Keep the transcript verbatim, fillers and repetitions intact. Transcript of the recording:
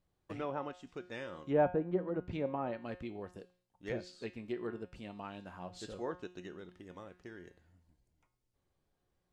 don't know how much you put down. Yeah, if they can get rid of P M I, it might be worth it. Yes. They can get rid of the P M I in the house. It's so. worth it to get rid of P M I, period.